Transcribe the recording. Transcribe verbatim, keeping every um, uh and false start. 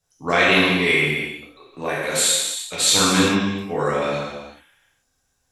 writing a like, a s a sermon or a